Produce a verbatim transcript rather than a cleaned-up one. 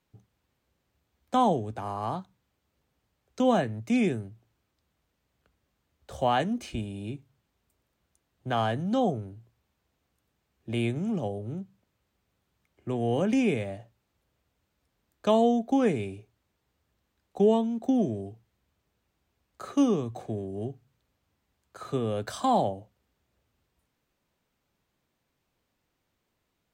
到达，断定，团体，难弄，玲珑，罗列，高贵，光顾，刻苦，可靠。